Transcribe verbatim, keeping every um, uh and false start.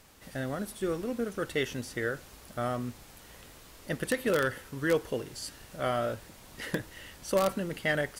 And I wanted to do a little bit of rotations here. Um, in particular, real pulleys. Uh, so often in mechanics,